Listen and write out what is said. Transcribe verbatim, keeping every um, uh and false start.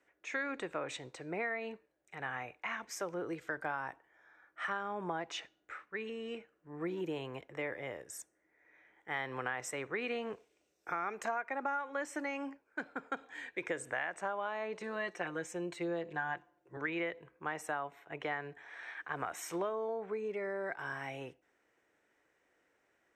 true devotion to Mary, and I absolutely forgot how much pre-reading there is. And when I say reading, I'm talking about listening, because that's how I do it. I listen to it, not read it myself. Again, I'm a slow reader. I